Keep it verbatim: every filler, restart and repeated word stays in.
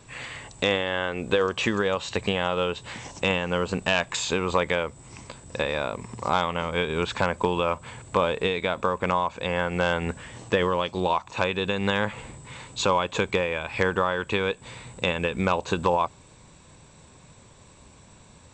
and there were two rails sticking out of those, and there was an X. It was like a, a um, I don't know, it, it was kind of cool though, but it got broken off, and then they were like Loctited in there. So I took a, a hairdryer to it, and it melted the lock.